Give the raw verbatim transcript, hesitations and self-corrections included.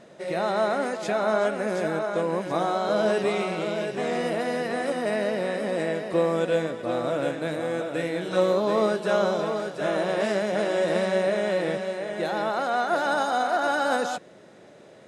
क्या शान तुम्हारी है, कुर्बान दिलो जा